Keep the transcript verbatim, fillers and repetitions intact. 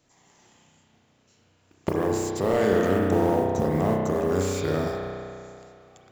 простая рыбалка на карася